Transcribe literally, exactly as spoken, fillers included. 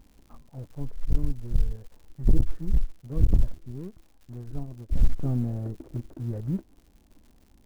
en fonction des vécus dans le quartier, le genre de personnes qui y habitent.